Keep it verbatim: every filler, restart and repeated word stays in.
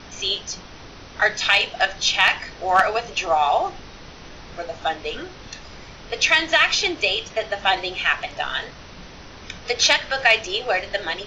receipt, our type of check or a withdrawal for the funding, the transaction date that the funding happened on, the checkbook I D, where did the money